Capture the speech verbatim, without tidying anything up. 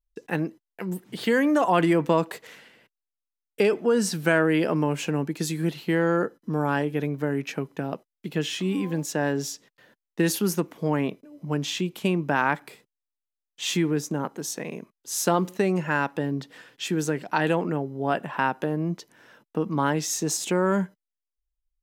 And hearing the audiobook, it was very emotional because you could hear Mariah getting very choked up because she even says this was the point when she came back, she was not the same. Something happened. She was like, I don't know what happened, but my sister